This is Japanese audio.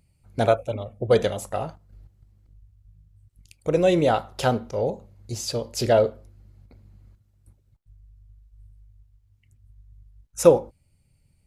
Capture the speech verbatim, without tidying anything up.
習ったの覚えてますか？これの意味は can と一緒、違う。そう。